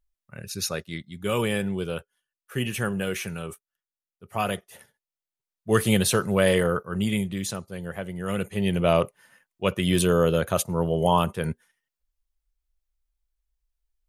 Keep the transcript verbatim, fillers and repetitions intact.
right? It's just like you you go in with a predetermined notion of the product working in a certain way, or or needing to do something, or having your own opinion about what the user or the customer will want. And